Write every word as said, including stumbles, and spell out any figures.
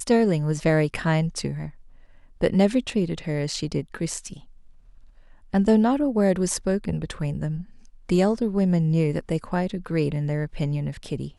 Sterling was very kind to her, but never treated her as she did Christie. And though not a word was spoken between them, the elder women knew that they quite agreed in their opinion of Kitty.